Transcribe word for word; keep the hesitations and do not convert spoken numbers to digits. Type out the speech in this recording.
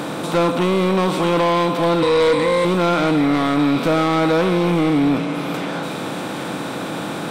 مستقيم صراط الذين أنعمت عليهم